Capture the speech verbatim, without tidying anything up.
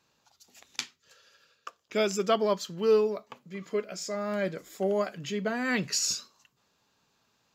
Because the double ups will be put aside for G Banks.